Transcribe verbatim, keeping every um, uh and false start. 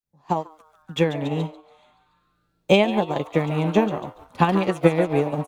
health journey and her life journey in general. Tanya is very real and